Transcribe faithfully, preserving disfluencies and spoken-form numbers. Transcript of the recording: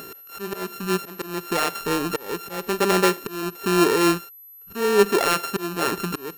he wants to do something with the actual goal. So I think another thing too is doing what you actually want to do. If